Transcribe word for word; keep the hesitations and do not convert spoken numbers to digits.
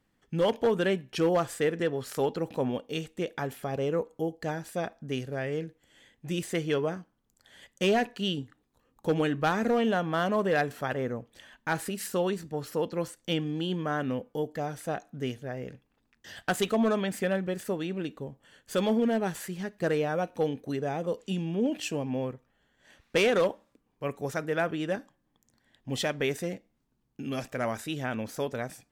¿No podré yo hacer de vosotros como este alfarero, oh casa de Israel? Dice Jehová. He aquí, como el barro en la mano del alfarero, así sois vosotros en mi mano, oh casa de Israel. Así como lo menciona el verso bíblico, somos una vasija creada con cuidado y mucho amor, pero por cosas de la vida, muchas veces nuestra vasija, nosotras,